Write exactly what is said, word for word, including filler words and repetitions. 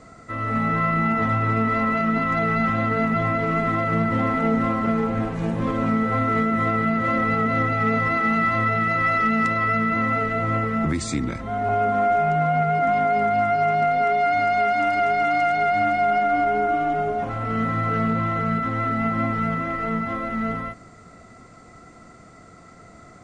Visine.